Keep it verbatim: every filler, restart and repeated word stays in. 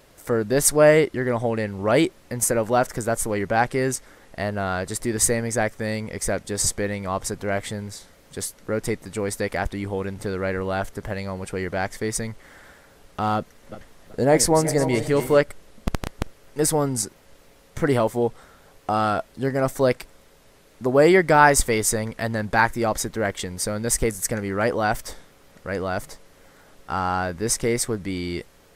For this way, you're going to hold in right instead of left because that's the way your back is. And uh, just do the same exact thing except just spinning opposite directions. Just rotate the joystick after you hold into the right or left depending on which way your back's facing. Uh, the next one's going to be a heel flick. This one's pretty helpful. Uh, you're going to flick the way your guy's facing and then back the opposite direction. So in this case, it's going to be right, left, right, left. Uh, this case would be